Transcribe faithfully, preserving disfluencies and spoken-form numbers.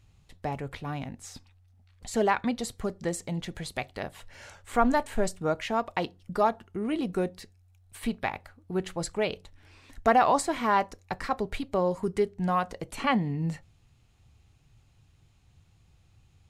better clients. So let me just put this into perspective. From that first workshop, I got really good feedback, which was great. But I also had a couple people who did not attend